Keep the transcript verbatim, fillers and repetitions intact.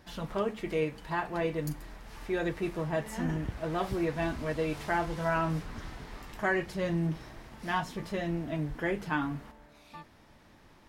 National Poetry Day, Pat White and a few other people had yeah. some a lovely event where they traveled around Carterton, Masterton, and Greytown.